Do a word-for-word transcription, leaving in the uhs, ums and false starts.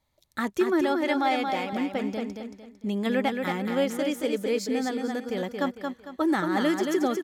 അതിമനോഹരമായ diamond pendant നിങ്ങളുടെ anniversary സെലിബ്രേഷന് നൽകുന്ന തിളക്കം ഒന്ന് ആലോചിച്ചു നോക്കൂ.